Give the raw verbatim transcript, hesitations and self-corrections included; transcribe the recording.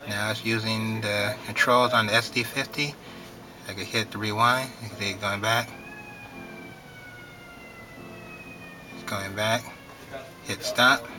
Now it's using the controls on the S D fifty. I can hit the rewind. You can see it going back. It's going back. Hit stop.